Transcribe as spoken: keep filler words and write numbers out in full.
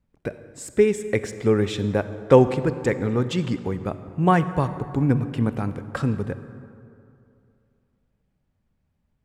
space ꯑꯦꯛꯁꯄ꯭ꯂꯣꯔꯦꯁꯟꯗ ꯇꯧꯈꯤꯕ ꯇꯦꯛꯅꯣꯂꯣꯖꯤꯒꯤ ꯑꯣꯏꯕ ꯃꯥꯏꯄꯥꯛꯄ ꯄꯨꯝꯅꯃꯛꯀꯤ ꯃꯇꯥꯡꯗ ꯈꯪꯕꯗ